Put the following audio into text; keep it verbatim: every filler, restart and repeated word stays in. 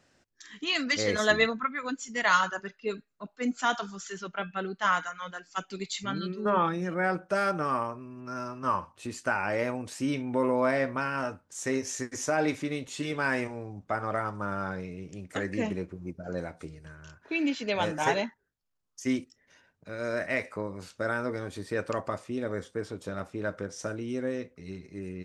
Io invece Eh non sì. l'avevo proprio considerata perché ho pensato fosse sopravvalutata, no, dal fatto che ci vanno No, in tutti. realtà no, n- no, ci sta, è un simbolo, eh, ma se, se sali fino in cima hai un panorama i- Ok, incredibile, quindi vale la pena. quindi ci devo Eh, se- andare. sì, eh, ecco, sperando che non ci sia troppa fila, perché spesso c'è la fila per salire e,